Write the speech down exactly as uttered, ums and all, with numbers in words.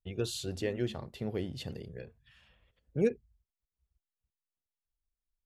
一个时间，又想听回以前的音乐，因为